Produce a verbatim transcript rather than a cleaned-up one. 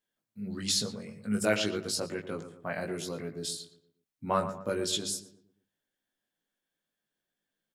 recently, and it's actually like the subject of my editor's letter this month, but it's just